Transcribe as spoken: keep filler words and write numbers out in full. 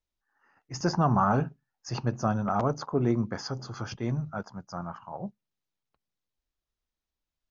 Ist es normal, sich mit seinen Arbeitskollegen besser zu verstehen als mit seiner Frau?